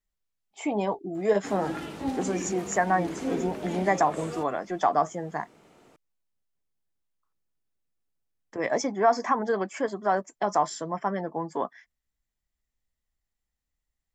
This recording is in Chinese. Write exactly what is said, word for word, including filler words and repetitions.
去年五月份，就是相当于已经已经在找工作了，就找到现在。对，而且主要是他们这个确实不知道要找什么方面的工作。